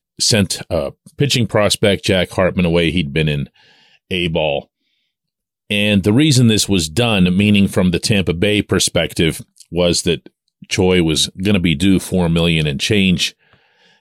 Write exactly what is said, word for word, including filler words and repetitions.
sent uh, pitching prospect Jack Hartman away. He'd been in A-ball. And the reason this was done, meaning from the Tampa Bay perspective, was that Choi was going to be due four million dollars and change.